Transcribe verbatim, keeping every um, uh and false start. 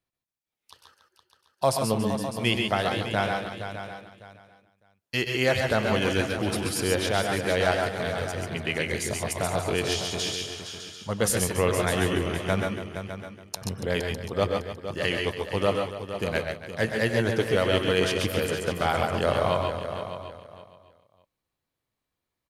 Azt mondom, hogy négy pálya után. Értem, hogy ez egy húsz éves játék, de a játék ez mindig egészen használható, és, és majd beszélünk róla talán jövő héten, amikor eljutunk oda, hogy eljutok oda, tényleg egy, egyenlő tökéletes vagyok vele, és kifejezetten várom, hogy a, a